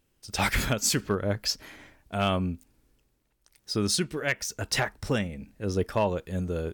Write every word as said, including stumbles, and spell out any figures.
to talk about Super X. Um, so the Super X attack plane, as they call it in the